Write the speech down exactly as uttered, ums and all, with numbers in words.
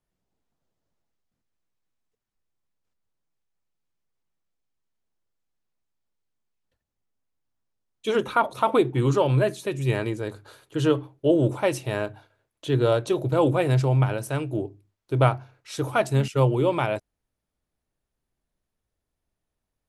就是他他会，比如说，我们再再举简单例子，就是我五块钱，这个这个股票五块钱的时候我买了三股，对吧？十块钱的时候我又买了。